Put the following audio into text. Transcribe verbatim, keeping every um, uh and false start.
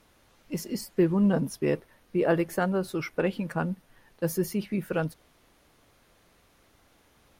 Es ist bewundernswert, wie Alexander so sprechen kann, dass es sich wie Franz